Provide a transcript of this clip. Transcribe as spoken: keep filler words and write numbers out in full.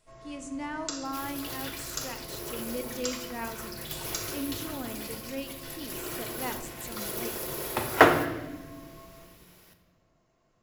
He is now lying outstretched in midday drowsiness, enjoying the great peace that rests on the lake.